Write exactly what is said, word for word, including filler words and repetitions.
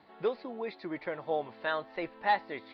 Those who wished to return home found safe passage